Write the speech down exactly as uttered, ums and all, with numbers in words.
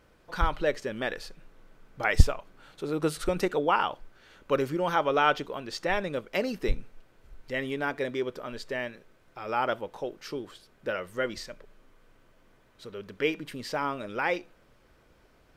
complex than medicine by itself. So it's going to take a while. But if you don't have a logical understanding of anything, then you're not going to be able to understand a lot of occult truths that are very simple. So the debate between sound and light,